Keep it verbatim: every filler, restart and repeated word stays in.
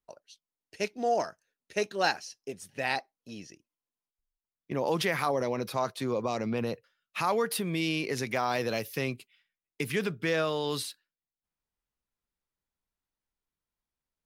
dollars. Pick more, pick less. It's that easy. You know, O J Howard, I want to talk to about a minute. Howard, to me, is a guy that I think if you're the Bills,